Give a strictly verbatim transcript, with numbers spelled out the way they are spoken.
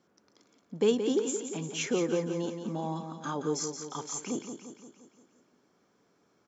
Babies and children need more hours of sleep.